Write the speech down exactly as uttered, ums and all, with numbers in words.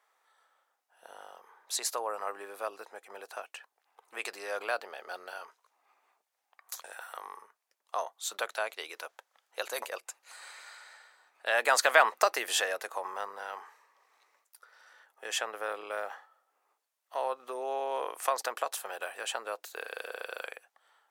Uh, sista åren har det blivit väldigt mycket militärt. Vilket jag gläder mig, men uh, um, ja, så dök det här kriget upp, helt enkelt. Uh, ganska väntat i och för sig att det kom, men uh, jag kände väl, uh, ja, då fanns det en plats för mig där. Jag kände att uh,